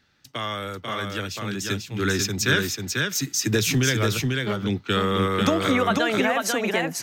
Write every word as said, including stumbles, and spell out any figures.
Par, par la direction de, de, de la S N C F, c'est, c'est d'assumer, c'est la, d'assumer la grève. Donc, euh, donc il y aura bien une grève ce week-end.